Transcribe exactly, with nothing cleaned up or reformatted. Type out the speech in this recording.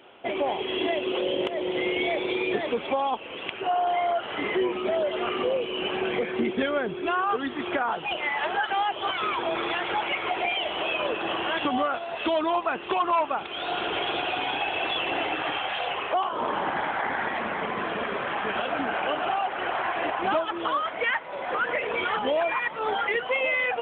It's the ball. What's he doing? No. Who's this guy? Somewhere. It's going over. It's going over. Oh. No, no, yes. What? Is he able?